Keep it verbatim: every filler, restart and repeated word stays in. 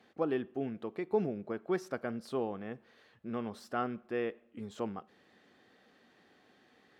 Qual è il punto? Che comunque questa canzone, nonostante, insomma,